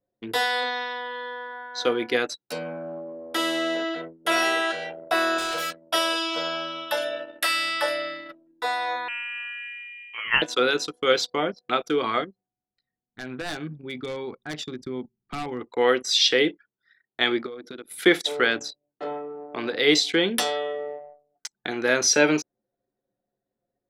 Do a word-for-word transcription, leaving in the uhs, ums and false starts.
So we get so that's the first part, not too hard. And then we go actually to a power chord shape, and we go to the fifth fret on the A string, and then seventh